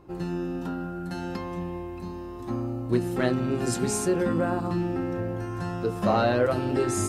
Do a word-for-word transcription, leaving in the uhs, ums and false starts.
With friends we sit around the fire on this